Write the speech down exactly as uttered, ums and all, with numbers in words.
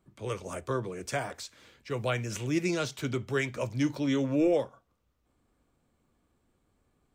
political hyperbole, attacks, Joe Biden is leading us to the brink of nuclear war.